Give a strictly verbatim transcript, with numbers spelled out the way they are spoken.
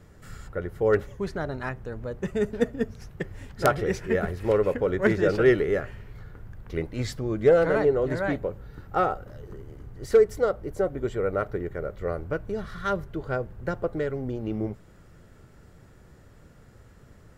California. Who's not an actor, but exactly. Yeah, he's more of a politician, really. Yeah, Clint Eastwood. Yeah, I mean all these right. people. Uh, so it's not it's not because you're an actor you cannot run, but you have to have dapat merong minimum